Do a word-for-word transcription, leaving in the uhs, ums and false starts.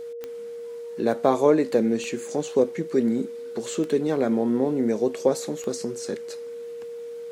La parole est à Monsieur François Pupponi, pour soutenir l'amendement numéro trois cent soixante-sept.